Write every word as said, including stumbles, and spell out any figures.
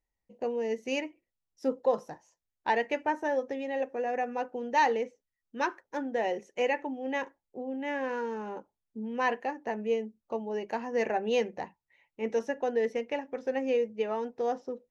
es como decir sus cosas. Ahora, ¿qué pasa? ¿De dónde viene la palabra macundales? Macandals era como una, una marca también como de cajas de herramientas. Entonces, cuando decían que las personas lle llevaban todas sus